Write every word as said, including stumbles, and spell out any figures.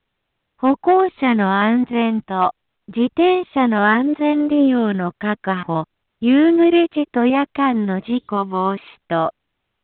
歩行者の安全と自転車の安全利用の確保、夕暮れ時と夜間の事故防止と